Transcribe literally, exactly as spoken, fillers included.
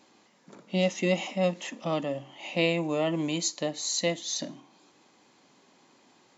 If you have to order, he will miss the season.